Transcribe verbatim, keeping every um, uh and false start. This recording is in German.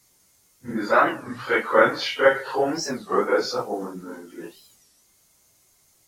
Im gesamten Frequenzspektrum sind Verbesserungen möglich.